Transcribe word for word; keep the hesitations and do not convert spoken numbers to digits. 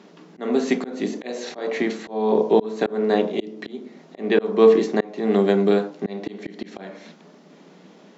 Number sequence is S five three four zero seven nine eight P and date of birth is nineteenth November nineteen fifty-five.